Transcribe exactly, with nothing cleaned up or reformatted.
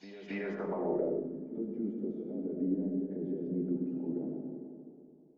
Dies de mal hora, tot just a setmana dia, que ja és nit obscura.